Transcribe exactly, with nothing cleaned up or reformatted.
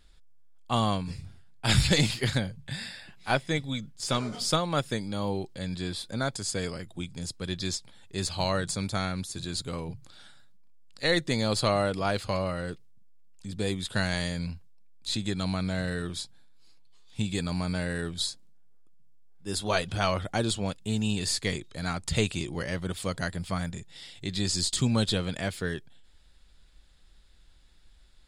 Um, I think, I think we some some I think know and just and not to say like weakness, but it just is hard sometimes to just go. Everything else hard, life hard. These babies crying, she getting on my nerves, he getting on my nerves. This white power, I just want any escape, and I'll take it wherever the fuck I can find it. It just is too much of an effort